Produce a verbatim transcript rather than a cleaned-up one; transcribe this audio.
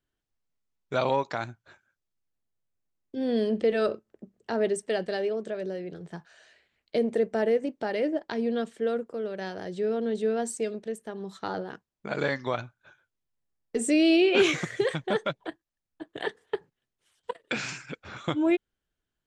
La boca. Mm, pero, a ver, espera, te la digo otra vez la adivinanza. Entre pared y pared hay una flor colorada. Llueva o no llueva, siempre está mojada. La lengua. Sí, muy